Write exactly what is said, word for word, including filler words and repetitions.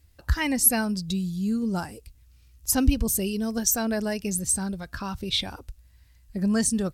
What kind of sounds do you like? Some people say, you know, the sound I like is the sound of a coffee shop. I can listen to a